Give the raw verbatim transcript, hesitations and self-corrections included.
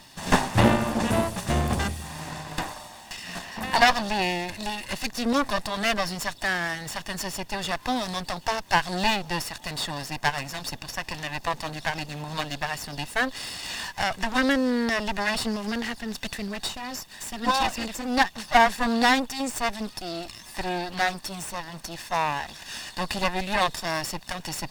Alors, les, les, effectivement, quand on est dans une certaine, une certaine société au Japon, on n'entend pas parler de certaines choses. Et par exemple, c'est pour ça qu'elle n'avait pas entendu parler du mouvement de libération des femmes. Uh, the Women Liberation Movement happens between which years? Well, it's not, uh, from nineteen seventy through nineteen seventy-five. Donc il avait lieu entre soixante-dix et